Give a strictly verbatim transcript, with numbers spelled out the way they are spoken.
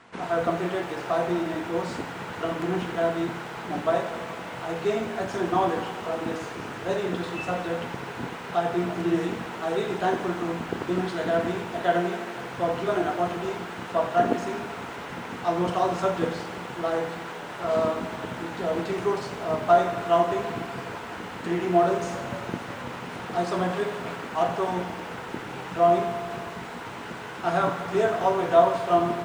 I have completed this five-year course from University Academy, Mumbai. I gained excellent knowledge from this very interesting subject, piping engineering. I am really thankful to University Academy, Academy for giving an opportunity for practicing almost all the subjects, like uh, which, uh, which includes uh, pipe routing, three D models, isometric, ortho drawing. I have cleared all my doubts from